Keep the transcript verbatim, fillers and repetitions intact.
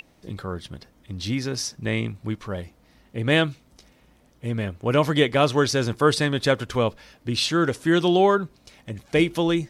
encouragement. In Jesus' name we pray. Amen. Amen. Well, don't forget, God's Word says in First Samuel chapter twelve, be sure to fear the Lord and faithfully